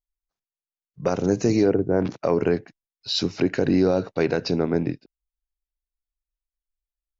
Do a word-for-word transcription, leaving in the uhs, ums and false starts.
Barnetegi horretan haurrek sufrikarioak pairatzen omen ditu.